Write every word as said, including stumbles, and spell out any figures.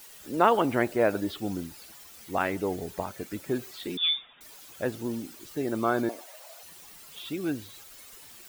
No one drank out of this woman's ladle or bucket because she, as we'll see in a moment, she was